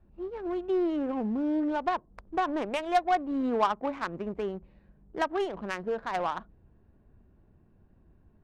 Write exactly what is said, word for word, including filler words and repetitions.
นี่ยังไม่ดีของมึงแล้วแบบแบบไหนแม่งเรียกว่าดีวะกูถามจริงๆแล้วผู้หญิงคนนั้นคือใครวะ